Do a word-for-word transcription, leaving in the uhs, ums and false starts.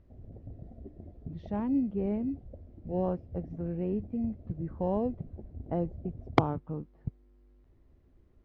The shining gem was exhilarating to behold as it sparkled.